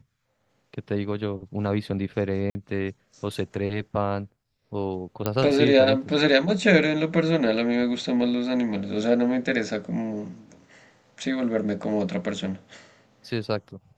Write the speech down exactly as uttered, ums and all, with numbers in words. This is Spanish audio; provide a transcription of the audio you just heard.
¿Qué te digo yo? Una visión diferente, o se trepan, o cosas Pues así sería, diferentes. pues sería más chévere en lo personal, a mí me gustan más los animales, o sea, no me interesa como, sí, volverme como otra persona. Sí, exacto.